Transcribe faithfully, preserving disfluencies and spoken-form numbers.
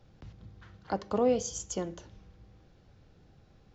открой ассистент